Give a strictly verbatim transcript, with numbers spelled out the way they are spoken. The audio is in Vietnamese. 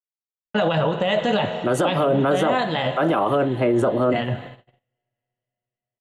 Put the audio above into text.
là quan hệ quốc tế, tức là Nó rộng quan hệ hơn, quốc nó tế rộng, á là nó nhỏ hơn hay rộng hơn? là